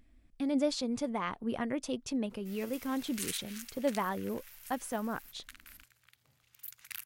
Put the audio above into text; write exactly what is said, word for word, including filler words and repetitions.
In addition to that, we undertake to make a yearly contribution to the value of so much.